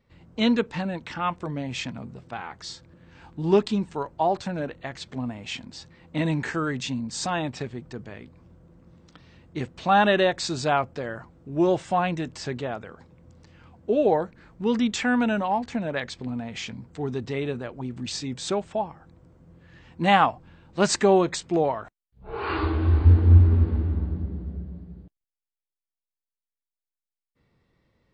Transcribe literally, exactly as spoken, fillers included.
Independent confirmation of the facts, looking for alternate explanations, and encouraging scientific debate. If Planet X is out there, we'll find it together. Or we'll determine an alternate explanation for the data that we've received so far. Now, let's go explore.